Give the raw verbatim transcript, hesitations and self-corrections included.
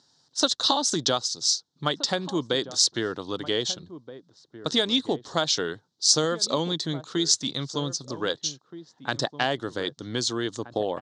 Such costly justice might tend to abate the spirit of litigation, but the unequal pressure serves only to increase the influence of the rich and to aggravate the misery of the poor.